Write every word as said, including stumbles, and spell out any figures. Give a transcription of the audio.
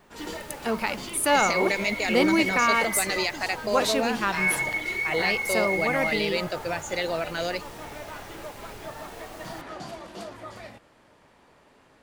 Okay, so seguramente then we've got van a viajar a Córdoba, what should we have instead? Al acto, right? So bueno, what are the al evento que va a ser el gobernador